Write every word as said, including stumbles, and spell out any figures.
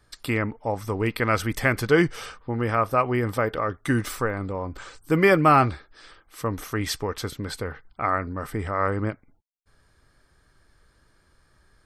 game of the week. And as we tend to do when we have that, we invite our good friend on, the main man from Free Sports. It's Mister Aaron Murphy. How are you, mate?